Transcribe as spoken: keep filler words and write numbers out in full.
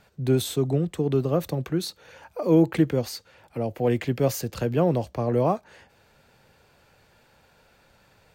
de second tour de draft en plus aux Clippers. Alors pour les Clippers, c'est très bien, on en reparlera.